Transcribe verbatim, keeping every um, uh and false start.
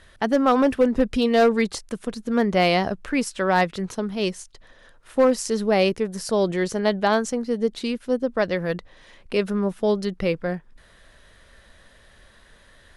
At the moment when Peppino reached the foot of the Mandea, a priest arrived in some haste, forced his way through the soldiers, and advancing to the chief of the Brotherhood, gave him a folded paper.